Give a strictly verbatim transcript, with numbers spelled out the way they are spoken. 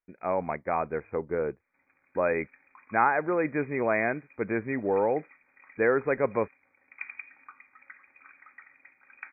oh my god, they're so good. Like, not really Disneyland, but Disney World. There's like a buffet.